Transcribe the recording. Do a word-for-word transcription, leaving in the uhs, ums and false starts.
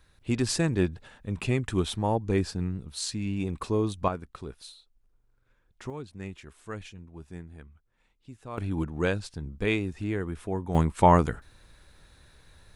He descended and came to a small basin of sea enclosed by the cliffs. Troy's nature freshened within him. He thought he would rest and bathe here before going farther.